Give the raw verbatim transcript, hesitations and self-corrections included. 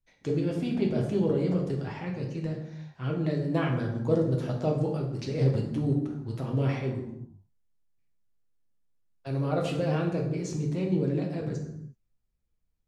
كان بيبقى في بيبقى في قريبة بتبقى حاجة كده عاملة ناعمة، مجرد ما تحطها في بُقّك بتلاقيها بتدوب وطعمها حلو. أنا ما أعرفش بقى عندك باسم تاني والّا لأ بس